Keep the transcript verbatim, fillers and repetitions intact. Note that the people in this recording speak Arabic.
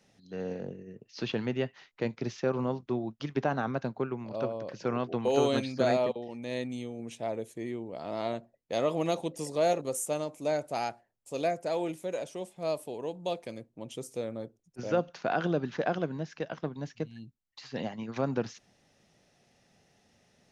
ال- السوشيال ميديا، كان كريستيانو رونالدو والجيل بتاعنا عامة كله مرتبط اه، بكريستيانو رونالدو ومرتبط واوين بمانشستر بقى يونايتد. وناني ومش عارف ايه، وانا يعني رغم ان انا كنت صغير، بس انا طلعت ع... طلعت اول فرقة اشوفها في اوروبا كانت مانشستر يونايتد، فاهم. بالظبط، فاغلب الف... اغلب الناس كده، اغلب الناس كده. مم. يعني فاندرس